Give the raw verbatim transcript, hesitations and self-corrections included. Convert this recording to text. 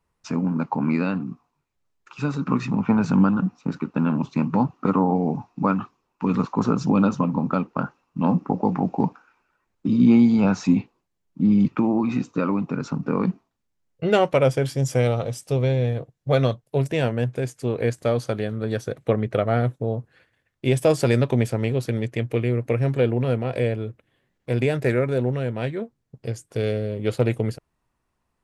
segunda comida, quizás el próximo fin de semana, si es que tenemos tiempo, pero bueno, pues las cosas buenas van con calma, ¿no? Poco a poco, y así. ¿Y tú hiciste algo interesante hoy? No, para ser sincero, estuve, bueno, últimamente estu- he estado saliendo ya sea por mi trabajo y he estado saliendo con mis amigos en mi tiempo libre. Por ejemplo, el uno de ma el, el día anterior del uno de mayo, este, yo salí con mis